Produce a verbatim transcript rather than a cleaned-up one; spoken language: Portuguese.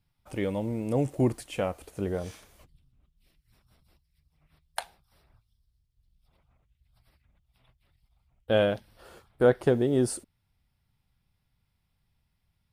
E eu não, não curto teatro, tá ligado? É, pior que é bem isso.